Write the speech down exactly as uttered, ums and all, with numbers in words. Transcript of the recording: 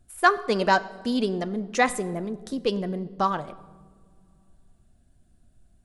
Something about feeding them and dressing them and keeping them in bonnet.